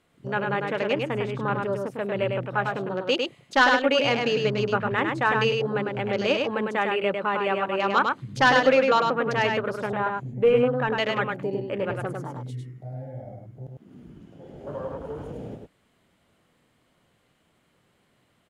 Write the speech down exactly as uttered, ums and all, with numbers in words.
നടന്ന ചടങ്ങിൽ Saneesh Kumar Joseph M L A പ്രഭാഷണം നടത്തി. Chalakudy M P Benny Behanan, Chandy Oommen M L A, ഉമ്മൻചാണ്ടിയുടെ ഭാര്യ മറിയാമ്മ, ചാലക്കുടി ബ്ലോക്ക് പഞ്ചായത്ത് പ്രസിഡന്റ് വേണു കണ്ടരമഠത്തിൽ എന്നിവർ സംസാരിച്ചു.